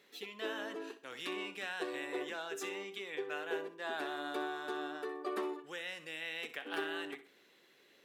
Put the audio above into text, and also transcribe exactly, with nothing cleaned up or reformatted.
날 너희가 헤어지길 바란다. 왜 내가 아닐